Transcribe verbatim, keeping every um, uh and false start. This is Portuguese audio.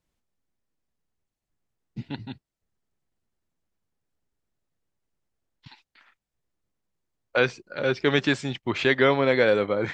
Bas- Basicamente assim, tipo, chegamos, né, galera? Vale.